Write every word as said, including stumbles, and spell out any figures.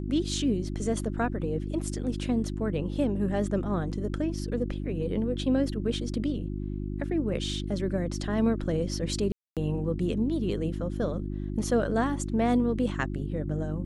These shoes possess the property of instantly transporting him who has them on to the place or the period in which he most wishes to be. Every wish, as regards time or place or state of being, will be immediately fulfilled, and so at last man will be happy here below.